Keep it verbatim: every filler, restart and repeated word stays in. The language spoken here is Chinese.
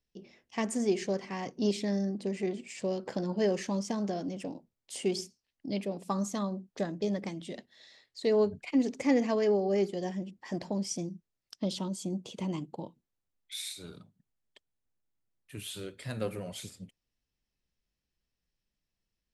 他自己说他医生就是说可能会有双向的那种去那种方向转变的感觉，所以我看着看着他为我我也觉得很很痛心，很伤心，替他难过。是，就是看到这种事情